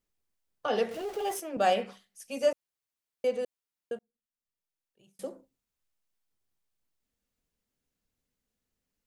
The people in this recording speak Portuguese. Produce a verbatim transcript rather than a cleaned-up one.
Olha, para mim parece-me bem. Se quiser ter isso,